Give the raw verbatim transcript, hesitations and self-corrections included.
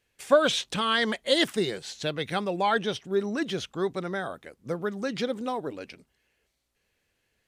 First-time atheists have become the largest religious group in America, the religion of no religion.